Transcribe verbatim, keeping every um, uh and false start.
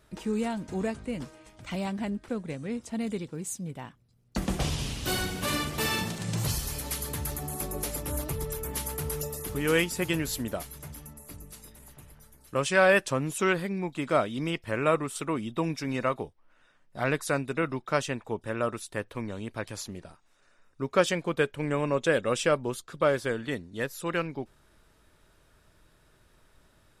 교양, 오락 등 다양한 프로그램을 전해드리고 있습니다. 브이오에이 세계뉴스입니다. 러시아의 전술 핵무기가 이미 벨라루스로 이동 중이라고 알렉산드르 루카셴코 벨라루스 대통령이 밝혔습니다. 루카셴코 대통령은 어제 러시아 모스크바에서 열린 옛 소련국